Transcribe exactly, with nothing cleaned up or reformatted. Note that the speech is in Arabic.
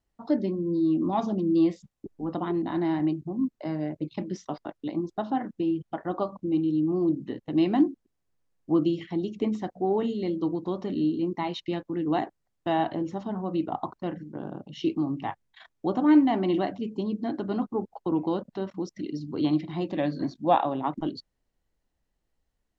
أعتقد إن معظم الناس، وطبعا أنا منهم، آه، بنحب السفر لأن السفر بيخرجك من المود تماما، وبيخليك تنسى كل الضغوطات اللي أنت عايش فيها طول الوقت. فالسفر هو بيبقى أكتر آه، شيء ممتع. وطبعا من الوقت للتاني بنقدر بنخرج خروجات في وسط الأسبوع، يعني في نهاية الأسبوع أو العطلة الأسبوع.